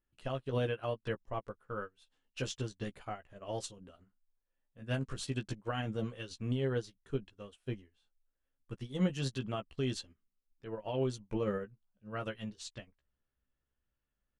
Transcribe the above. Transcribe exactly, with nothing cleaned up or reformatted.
calculated out their proper curves, just as Descartes had also done, and then proceeded to grind them as near as he could to those figures. But the images did not please him. They were always blurred and rather indistinct.